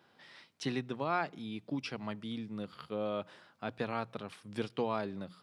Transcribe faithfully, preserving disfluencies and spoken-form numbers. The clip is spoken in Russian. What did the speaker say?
Теле два и куча мобильных э, операторов виртуальных